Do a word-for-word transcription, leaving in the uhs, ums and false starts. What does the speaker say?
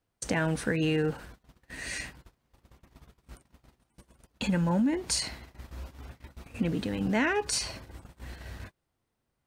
down for you in a moment. You're going to be doing that.